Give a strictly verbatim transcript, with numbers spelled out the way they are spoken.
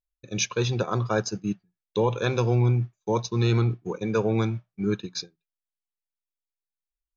entsprechende Anreize bieten, dort Änderungen vorzunehmen, wo Änderungen nötig sind.